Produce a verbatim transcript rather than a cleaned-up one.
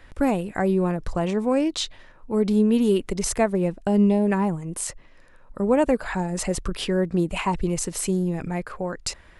Pray, are you on a pleasure voyage, or do you meditate the discovery of unknown islands? Or what other cause has procured me the happiness of seeing you at my court?